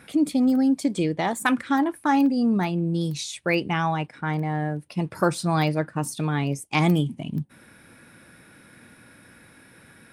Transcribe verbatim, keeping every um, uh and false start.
continuing to do this. I'm kind of finding my niche right now. I kind of can personalize or customize anything.